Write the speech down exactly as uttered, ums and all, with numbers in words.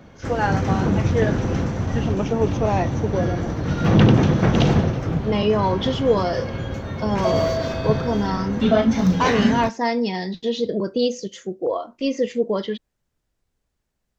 出来了吗？还是是什么时候出来出国的呢？没有，这是我，呃，我可能二零二三年，这是我第一次出国，第一次出国就是